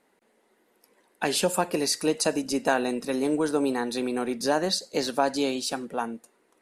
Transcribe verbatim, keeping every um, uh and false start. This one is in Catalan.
Això fa que l'escletxa digital entre llengües dominants i minoritzades es vagi eixamplant.